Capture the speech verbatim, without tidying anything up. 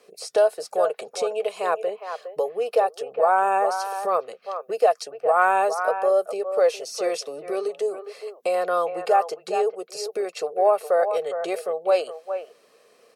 Stuff is going to continue to happen, but we got to rise from it. We got to rise above the oppression. Seriously, we really do. And um, we got to deal with the spiritual warfare in a different way.